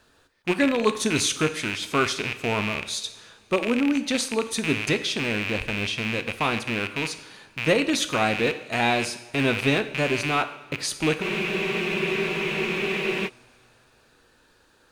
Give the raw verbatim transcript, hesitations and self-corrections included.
We're going to look to the scriptures first and foremost. But when we just look to the dictionary definition that defines miracles, they describe it as an event that is not explicable.